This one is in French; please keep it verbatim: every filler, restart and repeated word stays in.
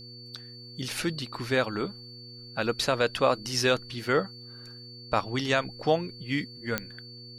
Il fut découvert le à l'observatoire Desert Beaver par William Kwong Yu Yeung.